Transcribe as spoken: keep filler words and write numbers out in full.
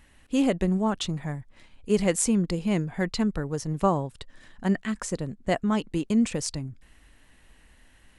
He had been watching her. It had seemed to him her temper was involved, an accident that might be interesting.